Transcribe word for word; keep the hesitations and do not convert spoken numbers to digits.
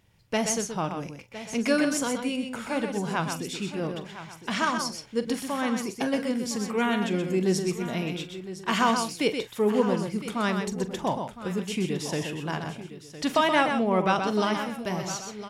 Bess of Hardwick, and go inside the incredible house that she built, a house that defines the elegance and grandeur of the Elizabethan age, a house fit for a woman who climbed to the top of the Tudor social ladder. To find out more about the life of Bess,